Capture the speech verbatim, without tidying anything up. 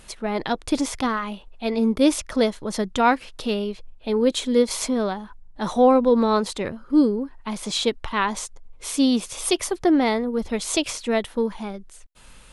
ran up to the sky, and in this cliff was a dark cave in which lived Scylla, a horrible monster who, as the ship passed, seized six of the men with her six dreadful heads.